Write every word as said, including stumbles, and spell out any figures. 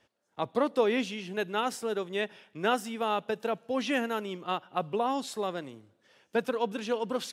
A proto Ježíš hned následovně nazývá Petra požehnaným a, a blahoslaveným. Petr obdržel obrovský